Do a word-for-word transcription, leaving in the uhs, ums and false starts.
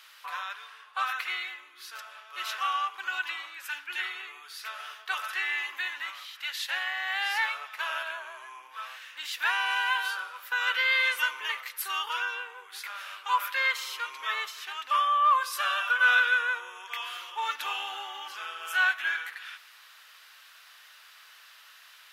Ach Kind, ich hab nur diesen Blick, doch den will ich dir schenken. Ich werfe diesen Blick zurück auf dich und mich und unser Glück und unser Glück.